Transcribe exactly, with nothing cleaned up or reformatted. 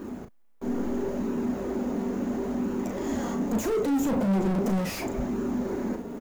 Почему ты из окна не вылетаешь?